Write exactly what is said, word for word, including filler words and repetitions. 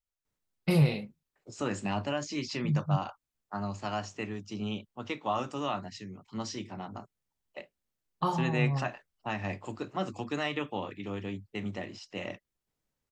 ええ、そうですね。新しい趣味とうんか、あの、探してるうちに、まあ、結構アウトドアな趣味も楽しいかななって。それでか、あはいはい、国、まず国内旅行いろいろ行ってみたりして、